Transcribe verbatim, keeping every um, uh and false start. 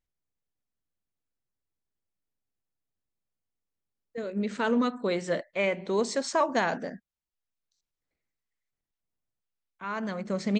Então, me fala uma coisa, é doce ou salgada? Ah, não, então você me